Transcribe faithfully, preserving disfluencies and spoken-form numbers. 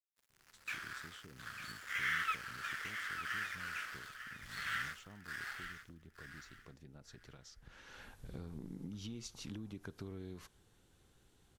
Совершенно уникальная ситуация. Вот я знаю, что на Шамбале ходят люди по десять, по двенадцать раз. Есть люди, которые